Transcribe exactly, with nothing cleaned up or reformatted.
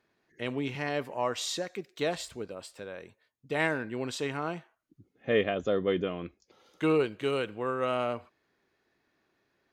And we have our second guest with us today. Darren, you want to say hi? Hey, how's everybody doing? Good, good. We're uh,